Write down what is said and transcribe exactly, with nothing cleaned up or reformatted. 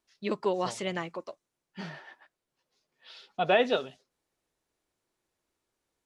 欲を忘れないこと。まあ大事よね。